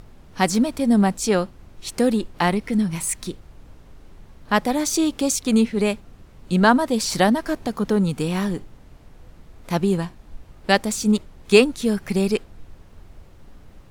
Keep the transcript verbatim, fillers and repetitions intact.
初めての街を一人歩くのが好き。新しい景色に触れ、今まで知らなかったことに出会う。旅は私に元気をくれる。